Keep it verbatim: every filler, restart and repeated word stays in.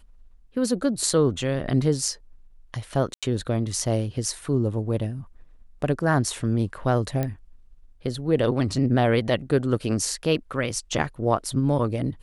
He was a good soldier, and his... I felt she was going to say his fool of a widow, but a glance from me quelled her. His widow went and married that good-looking scapegrace Jack Watts Morgan,